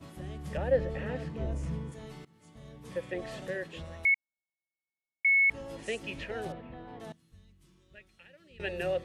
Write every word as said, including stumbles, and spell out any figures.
God is asking you to think spiritually. Think eternally. Like, I don't even know if